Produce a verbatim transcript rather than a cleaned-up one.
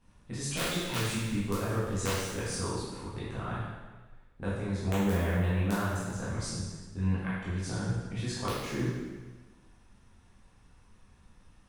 It is tragic how few people ever possess their souls before they die. Nothing is more rare in any man, says Emerson, than an act of his own, which is quite true.